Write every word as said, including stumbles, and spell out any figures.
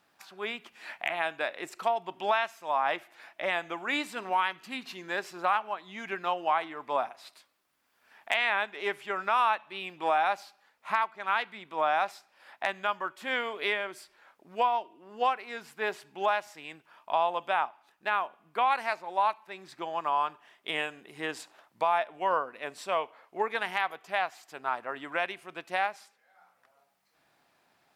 week, and uh, it's called The Blessed Life. And the reason why I'm teaching this is I want you to know why you're blessed. And if you're not being blessed, how can I be blessed? And number two is, well, what is this blessing all about? Now, God has a lot of things going on in His Word. And so we're going to have a test tonight. Are you ready for the test?